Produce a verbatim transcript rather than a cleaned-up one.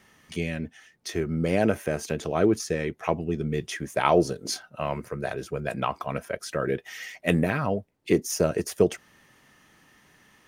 began to manifest until I would say probably the mid two thousands. Um, from that is when that knock-on effect started. And now it's uh, it's filtering